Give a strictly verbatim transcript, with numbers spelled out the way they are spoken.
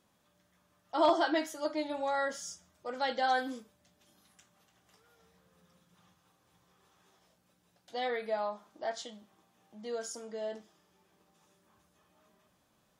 Oh, that makes it look even worse. What have I done? There we go. That should do us some good.